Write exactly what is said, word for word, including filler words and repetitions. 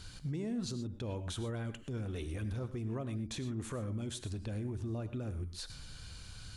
Mears and the dogs were out early and have been running to and fro most of the day with light loads.